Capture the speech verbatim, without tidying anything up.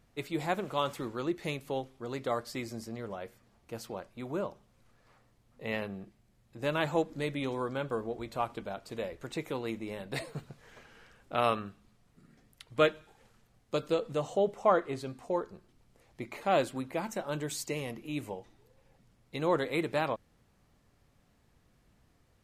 If you haven't gone through really painful, really dark seasons in your life, guess what? You will. And then I hope maybe you'll remember what we talked about today, particularly the end. um, but but the, the whole part is important because we've got to understand evil in order, A, to battle